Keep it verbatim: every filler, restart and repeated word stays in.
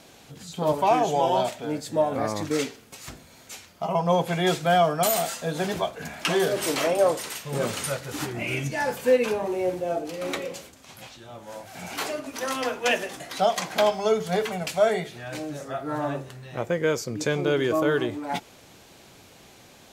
It's a firewall out there. Needs smaller. That's too big. I don't know if it is now or not. Is anybody here? Hang on. Hey, it's got a fitting on the end of it. Anyway. Something grommet with it. Something come loose and hit me in the face. Yeah, right. I think that's some ten W thirty.